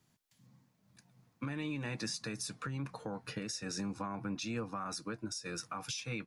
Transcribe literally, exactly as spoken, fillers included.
Many United States Supreme Court cases involving Jehovah's Witnesses have shaped